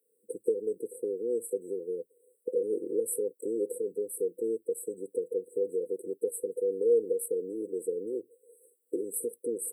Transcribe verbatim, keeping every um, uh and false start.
qui permet d'être heureux, c'est-à-dire euh, la santé, être en bonne santé, passer du temps comme ça avec les personnes qu'on aime, la famille, les amis, et surtout